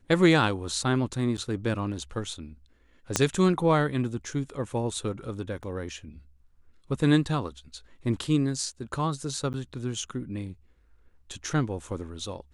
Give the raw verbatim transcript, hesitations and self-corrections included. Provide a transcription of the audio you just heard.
Every eye was simultaneously bent on his person, as if to inquire into the truth or falsehood of the declaration. With an intelligence and keenness that caused the subject of their scrutiny to tremble for the result.